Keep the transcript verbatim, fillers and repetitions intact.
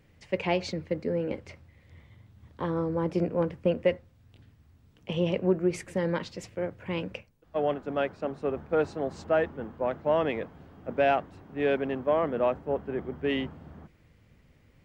justification for doing it. Um, I didn't want to think that he would risk so much just for a prank. I wanted to make some sort of personal statement by climbing it about the urban environment. I thought that it would be